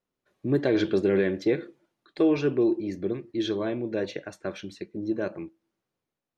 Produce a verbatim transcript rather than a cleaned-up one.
Мы также поздравляем тех, кто уже был избран, и желаем удачи оставшимся кандидатам.